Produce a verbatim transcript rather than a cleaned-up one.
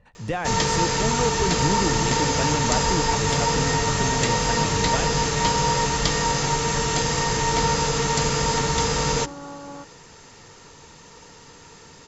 Dan sepuluh penjuru iaitu di Parlimen Batu ada satu penjuru yang sangat hebat.